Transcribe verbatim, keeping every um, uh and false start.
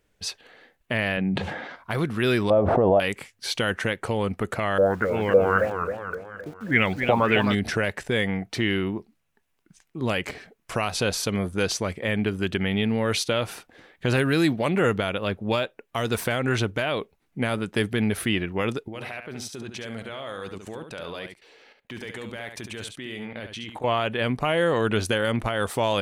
And I would really love for like Star Trek colon Picard or, you know, some other new Trek thing to like process some of this like end of the Dominion War stuff. Because I really wonder about it. Like, what are the Founders about now that they've been defeated? What are the, what happens to the Jem'Hadar or the Vorta? Like, do they go back to just being a G-Quad empire, or does their empire fall